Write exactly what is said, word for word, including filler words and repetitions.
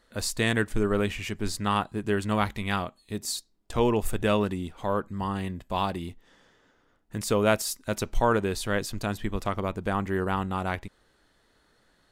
a standard for the relationship is not that there's no acting out. It's total fidelity, heart, mind, body. And so that's that's a part of this, right? Sometimes people talk about the boundary around not acting.